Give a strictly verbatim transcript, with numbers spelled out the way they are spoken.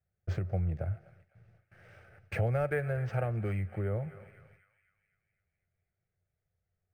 것을 봅니다. 변화되는 사람도 있고요.